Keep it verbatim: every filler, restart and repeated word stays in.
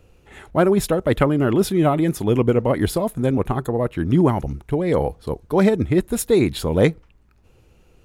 Why don't we start by telling our listening audience a little bit about yourself, and then we'll talk about your new album, Toeo. So go ahead and hit the stage, Soleil.